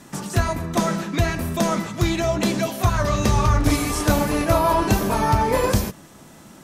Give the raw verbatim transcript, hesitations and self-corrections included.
South Park, Man Farm, we don't need no fire alarm. We started all the fires.